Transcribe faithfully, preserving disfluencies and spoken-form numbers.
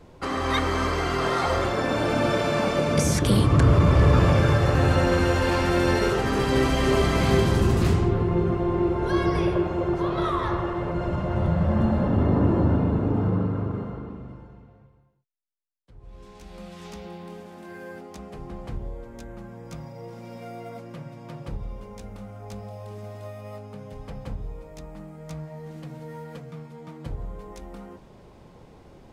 Escape.